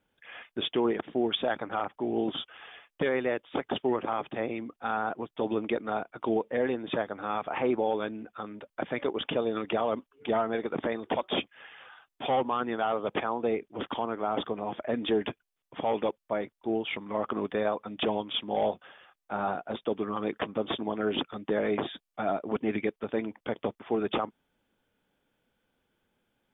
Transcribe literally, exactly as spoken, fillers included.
the story of four second-half goals. Derry led six four at half-time, uh, with Dublin getting a, a goal early in the second half, a high ball in, and I think it was Killian O'Gara maybe got the final touch. Paul Mannion added a penalty with Conor Glass going off injured, followed up by goals from Larkin O'Dell and John Small, uh, as Dublin ran out convincing winners, and Derry's uh, would need to get the thing picked up before the champ.